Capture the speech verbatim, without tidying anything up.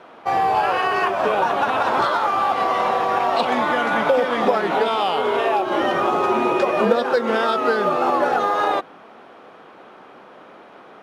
Oh my God. Nothing happened.